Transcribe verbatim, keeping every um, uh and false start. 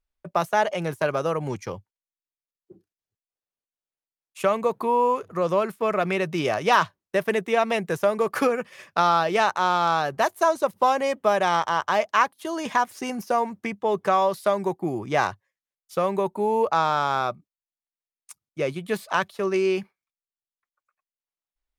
pasar en El Salvador mucho. Son Goku, Rodolfo Ramírez Díaz. Yeah, definitivamente. Son Goku. Uh, yeah, uh, that sounds so funny, but uh, I actually have seen some people call Son Goku. Yeah, Son Goku. Uh, yeah, you just actually